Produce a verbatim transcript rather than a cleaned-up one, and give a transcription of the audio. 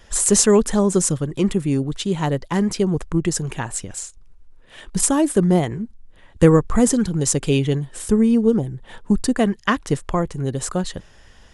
Cicero tells us of an interview which he had at Antium with Brutus and Cassius. Besides the men, there were present on this occasion three women who took an active part in the discussion.